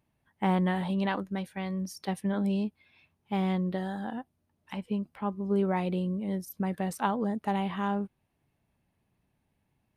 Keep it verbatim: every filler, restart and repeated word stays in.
and uh, hanging out with my friends, definitely. And uh, I think probably writing is my best outlet that I have.